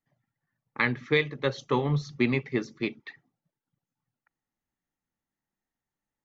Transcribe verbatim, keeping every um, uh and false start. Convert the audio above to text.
and felt the stones beneath his feet.